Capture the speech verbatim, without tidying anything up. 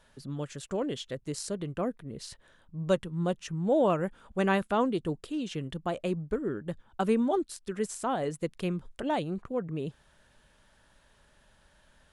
was much astonished at this sudden darkness, but much more when I found it occasioned by a bird of a monstrous size that came flying toward me.